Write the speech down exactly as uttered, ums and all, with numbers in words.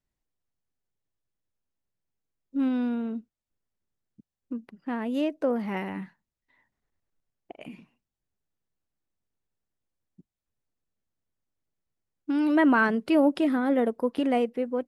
हम्म। हाँ, ये तो है। हम्म मैं मानती हूँ कि हाँ, लड़कों की लाइफ भी बहुत